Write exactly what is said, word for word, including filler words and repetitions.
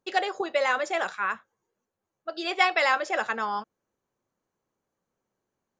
พี่ก็ได้คุยไปแล้วไม่ใช่เหรอคะเมื่อกี้ได้แจ้งไปแล้วไม่ใช่เหรอคะน้อง